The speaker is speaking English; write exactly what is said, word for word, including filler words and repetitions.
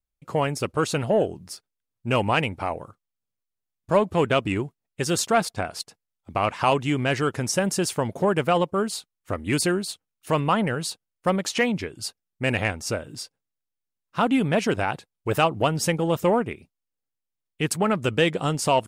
coins a person holds, no mining power. ProgPoW is a stress test about how do you measure consensus from core developers, from users, from miners, from exchanges, Minahan says. How do you measure that without one single authority? It's one of the big unsolved